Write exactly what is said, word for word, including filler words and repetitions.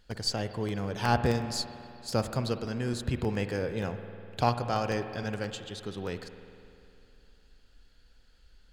like a cycle. You know, it happens, stuff comes up in the news, people make a, you know, talk about it, and then eventually it just goes away.